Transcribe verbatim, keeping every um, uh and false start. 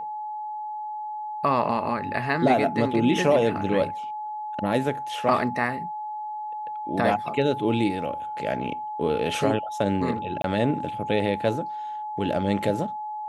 اه اه اه الأهم لا لا، جدا ما جدا تقوليش رأيك الحرية. دلوقتي، انا عايزك اه تشرح انت عارف. وبعد طيب حاضر. كده تقول لي ايه رأيك. يعني اشرح لي انت مثلا إن مم. الامان، الحرية هي كذا والامان كذا،